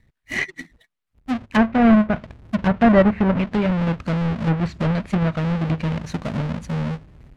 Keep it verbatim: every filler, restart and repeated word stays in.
Apa yang Kak apa dari film itu yang menurut kamu bagus banget sehingga kamu jadi kayak suka banget sama